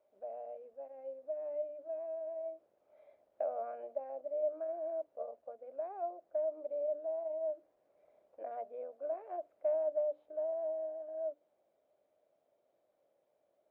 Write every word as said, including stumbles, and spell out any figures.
Vai, vai, vai, vai. Sonda drema, poco de lau cambrela. Nadzie w glaska deszla.